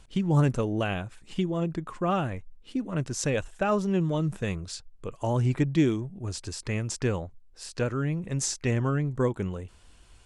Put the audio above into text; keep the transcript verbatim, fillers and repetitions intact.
He wanted to laugh. He wanted to cry. He wanted to say a thousand and one things, but all he could do was to stand still, stuttering and stammering brokenly.